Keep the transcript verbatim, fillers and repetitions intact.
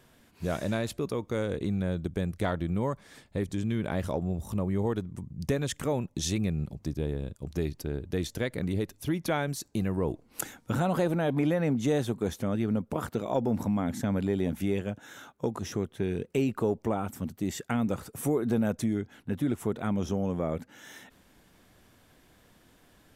Ja, en hij speelt ook uh, in uh, de band Gare du Nord. Heeft dus nu een eigen album genomen. Je hoorde Dennis Kroon zingen op, dit, uh, op deze, uh, deze track. En die heet Three Times in a Row. We gaan nog even naar het Millennium Jazz Orchestra. Die hebben een prachtig album gemaakt samen met Lilian Vieira. Ook een soort uh, eco-plaat. Want het is aandacht voor de natuur. Natuurlijk voor het Amazonewoud.